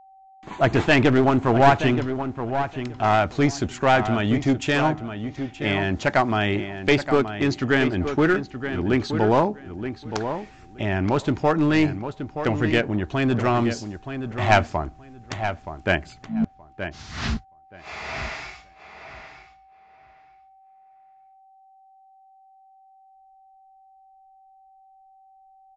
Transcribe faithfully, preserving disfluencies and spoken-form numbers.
I'd like to thank everyone for like watching. Everyone for watching. Uh, please subscribe uh, to my YouTube channel, to my YouTube channel and check out my Facebook, out my Instagram, Facebook, and Twitter. Instagram, the links Twitter, below. The links below. And most importantly, and most importantly, don't forget when you're playing the drums, when you're playing the drums, have fun. Have fun. Thanks. Have fun. Thanks. Thanks.